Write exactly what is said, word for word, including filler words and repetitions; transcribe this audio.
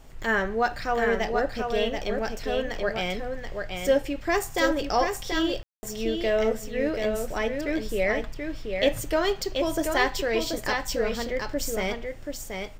Um, what color um, that what we're picking that and we're what tone that we're in. That we're in. So if you press down so the Alt key as you go through and slide through here, slide through here, it's going to pull the saturation up to one hundred percent.